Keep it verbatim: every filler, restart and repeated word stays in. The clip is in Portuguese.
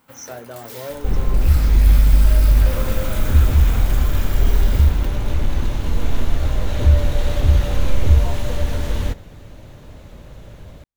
Sai, dá uma volta.